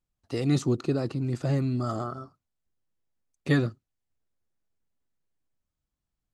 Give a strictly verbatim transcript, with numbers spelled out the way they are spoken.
تلاقيني اسود كده اكني فاهم آه، كده.